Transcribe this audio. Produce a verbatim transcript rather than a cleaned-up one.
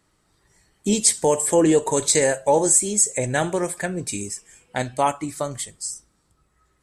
Each portfolio co-chair oversees a number of committees and party functions.